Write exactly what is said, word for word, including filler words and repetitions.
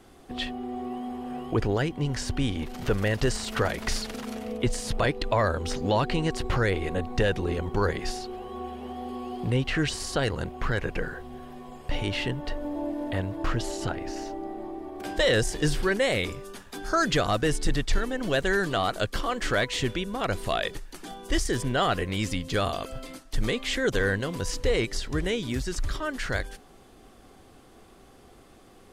With lightning speed, the mantis strikes, its spiked arms locking its prey in a deadly embrace. Nature's silent predator, patient and precise. This is Renee. Her job is to determine whether or not a contract should be modified. This is not an easy job. To make sure there are no mistakes, Renee uses contract